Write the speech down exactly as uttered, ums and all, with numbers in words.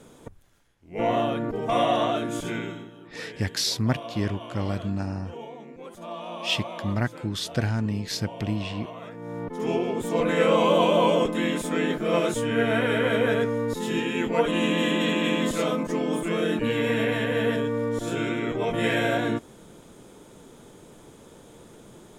Jak smrt je ruka ledná, šik mraků strhaných se plíží.